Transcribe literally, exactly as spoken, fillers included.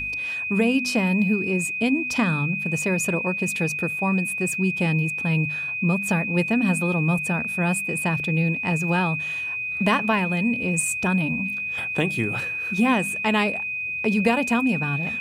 Ray Chen, who is in town for the Sarasota Orchestra's performance this weekend. He's playing Mozart with them, has a little Mozart for us this afternoon as well. That violin is stunning. Thank you. Yes, and I, you got to tell me about it.